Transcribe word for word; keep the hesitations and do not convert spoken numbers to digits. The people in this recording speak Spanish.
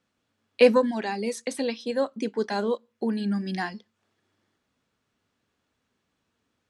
Evo Morales es elegido diputado uninominal.